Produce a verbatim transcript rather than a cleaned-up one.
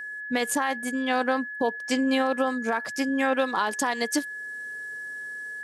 Metal dinliyorum, pop dinliyorum, rock dinliyorum, alternatif